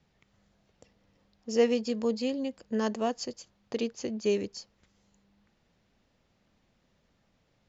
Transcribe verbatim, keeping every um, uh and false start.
заведи будильник на двадцать тридцать девять